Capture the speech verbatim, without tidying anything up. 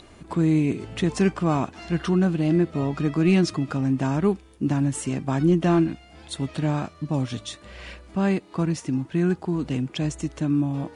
koji, čija crkva računa vreme po gregorijanskom kalendaru. Danas je Badnji dan, sutra Božić. Pa koristimo priliku da im čestitamo